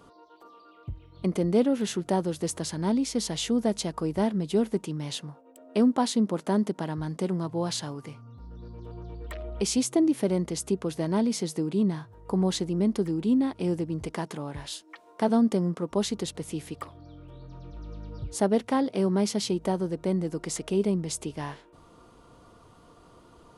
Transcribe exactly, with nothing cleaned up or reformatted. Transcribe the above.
Entender os resultados destas análises axúdache a coidar mellor de ti mesmo. É un paso importante para manter unha boa saúde. Existen diferentes tipos de análises de urina, como o sedimento de urina e o de vinte e catro horas. Cada un ten un propósito específico. Saber cal é o máis axeitado depende do que se queira investigar.